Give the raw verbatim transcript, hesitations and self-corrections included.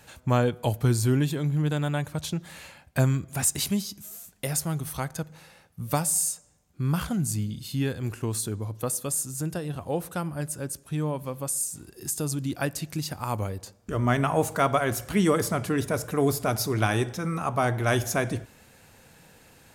mal auch persönlich irgendwie miteinander quatschen. Ähm, was ich mich f- erstmal gefragt habe, was machen Sie hier im Kloster überhaupt? Was, was sind da Ihre Aufgaben als, als Prior? Was ist da so die alltägliche Arbeit? Ja, meine Aufgabe als Prior ist natürlich, das Kloster zu leiten, aber gleichzeitig